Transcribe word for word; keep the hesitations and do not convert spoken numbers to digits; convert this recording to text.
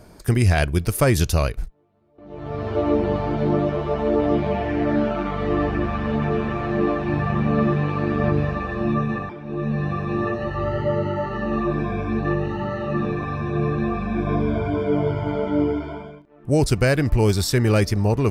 can be had with the phaser type. Waterbed employs a simulated model of